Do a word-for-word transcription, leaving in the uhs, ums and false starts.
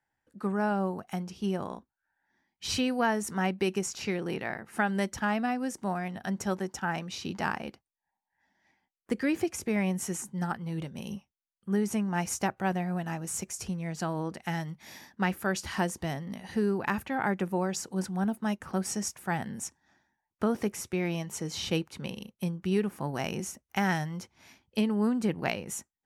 grow and heal. She was my biggest cheerleader from the time I was born until the time she died. The grief experience is not new to me. Losing my stepbrother when I was sixteen years old and my first husband, who after our divorce was one of my closest friends. Both experiences shaped me in beautiful ways and in wounded ways.